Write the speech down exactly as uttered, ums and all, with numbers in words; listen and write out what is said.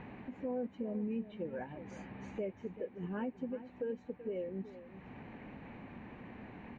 Authority on meteorites stated that the height of its first appearance